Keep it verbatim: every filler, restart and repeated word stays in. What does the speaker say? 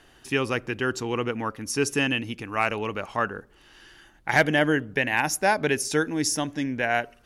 Feels like the dirt's a little bit more consistent and he can ride a little bit harder. I haven't ever been asked that, but it's certainly something that